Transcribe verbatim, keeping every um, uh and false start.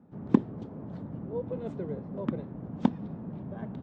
Open up the wrist. Open it. Back.